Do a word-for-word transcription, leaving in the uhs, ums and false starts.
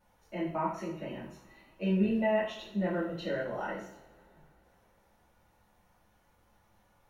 and boxing fans. A rematch never materialized.